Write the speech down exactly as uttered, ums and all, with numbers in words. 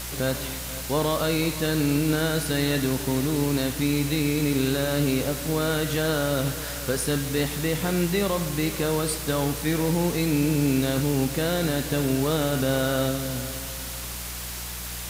ورأيت الناس يدخلون في دين الله أفواجا فسبح بحمد ربك واستغفره إنه كان توابا.